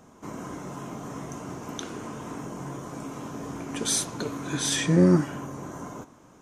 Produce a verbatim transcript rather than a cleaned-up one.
Just stop this here.